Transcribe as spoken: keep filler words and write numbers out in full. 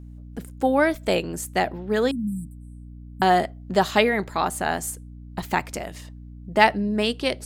four things that really uh, the hiring process effective, that make it